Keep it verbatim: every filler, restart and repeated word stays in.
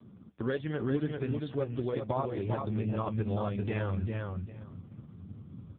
The regiment would have been swept away bodily had the men not been lying down.